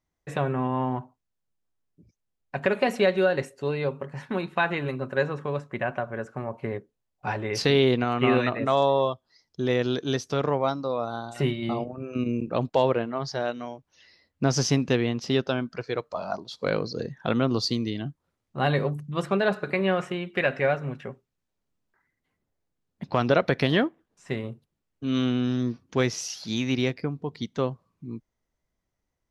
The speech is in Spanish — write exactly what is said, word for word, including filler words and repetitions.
Eso no. Ah, creo que sí ayuda al estudio, porque es muy fácil encontrar esos juegos pirata, pero es como que, vale, sí, Sí, no, sí no, no, duele. no le, le le estoy robando a, a Sí, un, a un pobre, ¿no? O sea, no, no se siente bien. Sí, yo también prefiero pagar los juegos de, al menos los indie, ¿no? dale. o- Vos cuando eras pequeño sí pirateabas mucho. Cuando era pequeño, Sí. mm, pues sí, diría que un poquito.